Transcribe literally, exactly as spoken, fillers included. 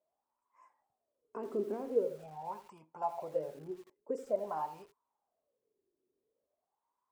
Al contrario di molti placodermi, questi animali